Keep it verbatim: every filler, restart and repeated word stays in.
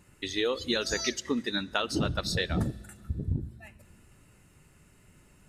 divisió i els equips continentals la tercera.